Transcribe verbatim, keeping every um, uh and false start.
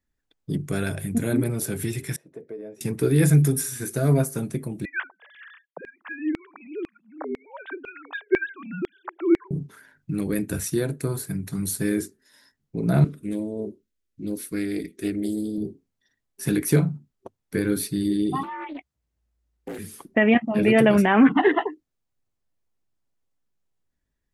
Y para entrar al Ujú. menos a física sí te pedían ciento diez, entonces estaba bastante complicado. noventa aciertos, entonces UNAM no, no fue de mi selección, pero sí Te había es lo fundido que la pasa. UNAM.